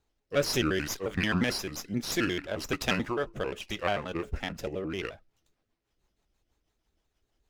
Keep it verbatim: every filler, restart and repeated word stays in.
A series of near misses ensued as the tanker approached the island of Pantelleria.